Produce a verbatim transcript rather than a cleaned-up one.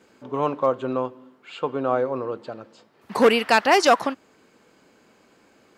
গ্রহণ করার জন্য সবিনয় অনুরোধ জানাচ্ছি। ঘড়ির কাঁটায় যখন